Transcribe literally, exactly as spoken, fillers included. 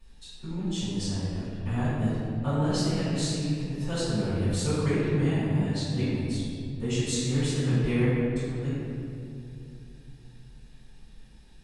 So mentioning this, I would add that unless they have received the testimony of so great a man as Leibniz, they should scarcely have dared to believe.